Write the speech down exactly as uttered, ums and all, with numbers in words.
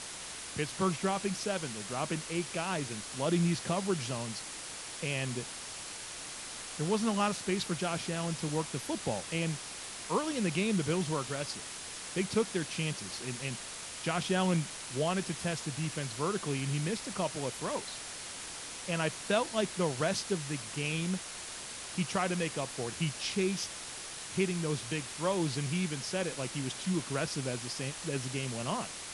Pittsburgh's dropping seven. They're dropping eight guys and flooding these coverage zones. And there wasn't a lot of space for Josh Allen to work the football. And early in the game, the Bills were aggressive. They took their chances. And, and Josh Allen wanted to test the defense vertically, and he missed a couple of throws. And I felt like the rest of the game, he tried to make up for it. He chased hitting those big throws, and he even said it like he was too aggressive as the, same, as the game went on.